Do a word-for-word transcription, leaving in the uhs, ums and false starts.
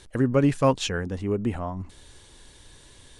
Everybody felt sure that he would be hung.